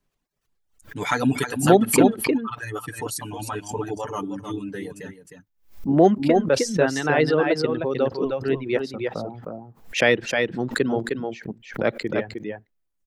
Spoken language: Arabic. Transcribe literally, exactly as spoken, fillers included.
وحاجه ممكن تتسبب ممكن ممكن يبقى في فرصه ان هم يخرجوا بره الديون ديت يعني ممكن بس يعني انا عايز اقول لك ان هو ده اوريدي بيحصل، مش عارف مش عارف ممكن ممكن ممكن مش متاكد يعني